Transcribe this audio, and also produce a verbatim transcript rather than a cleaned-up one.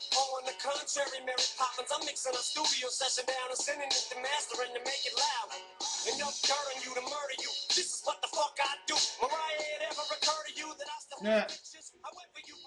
Oh, on the contrary, Mary Poppins, I'm mixing a studio session down and sending it to mastering to make it loud. Enough curring you to murder you. This is what the fuck I do. Mariah, it ever occur to you that I still have pictures? I went for you.